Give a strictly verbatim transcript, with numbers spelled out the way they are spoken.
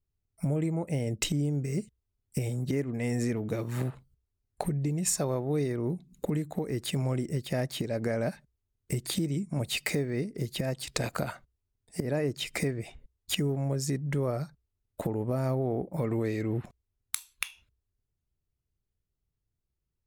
mulimu entimbe enjeru n'enzirugavu. Ku ddinisa wabweru kuliko ekimuli ekya kiragala ekiri mu kikebe ekya kitaka era ekikebe kiwummuziddwa ku lubaawo olweru.